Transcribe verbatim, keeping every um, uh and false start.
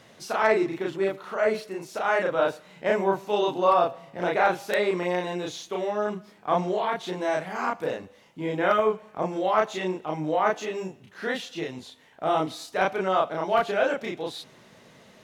Society, because we have Christ inside of us and we're full of love. And I gotta say, man, in this storm, I'm watching that happen. You know, I'm watching, I'm watching Christians um, stepping up, and I'm watching other people